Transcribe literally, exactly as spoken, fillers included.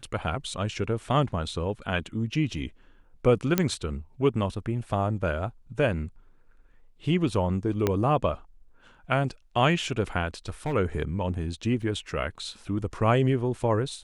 Perhaps I should have found myself at Ujiji, but Livingstone would not have been found there then. He was on the Lualaba, and I should have had to follow him on his devious tracks through the primeval forests